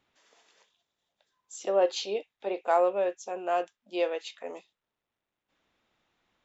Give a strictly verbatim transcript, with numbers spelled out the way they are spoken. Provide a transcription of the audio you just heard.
силачи прикалываются над девочками